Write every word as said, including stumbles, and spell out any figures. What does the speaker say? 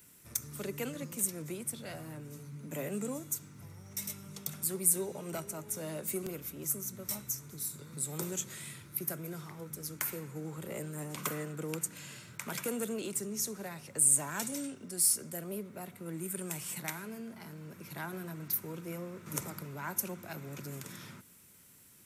Voor de kinderen kiezen we beter uh, bruin brood. Sowieso omdat dat uh, veel meer vezels bevat. Dus gezonder. Vitaminegehalte is ook veel hoger in uh, bruin brood. Maar kinderen eten niet zo graag zaden. Dus daarmee werken we liever met granen. En granen hebben het voordeel, die pakken water op en worden